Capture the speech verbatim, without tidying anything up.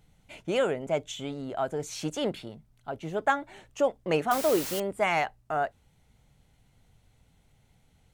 也有人在质疑啊，这个习近平啊，就是说当中美方都已经在呃。